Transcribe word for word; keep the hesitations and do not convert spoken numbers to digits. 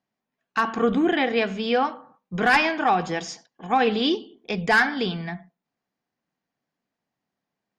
A produrre il riavvio Brian Rogers, Roy Lee e Dan Lin.